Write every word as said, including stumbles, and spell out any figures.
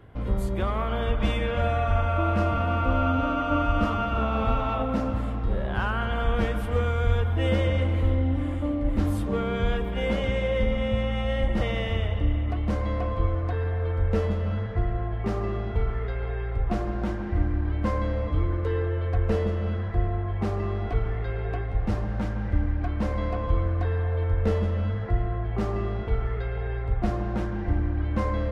It's gonna be love. I know it's worth it. It's worth it.